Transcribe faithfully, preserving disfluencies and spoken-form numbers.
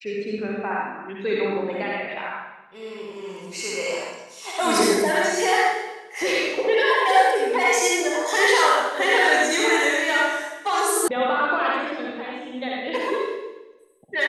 吃青春饭，就最终都没干点啥。嗯嗯，是这样。哎，我觉得咱们今天我觉得还聊得挺开心的，很少很少有机会能这样放肆聊八卦，就是很开心感觉。对。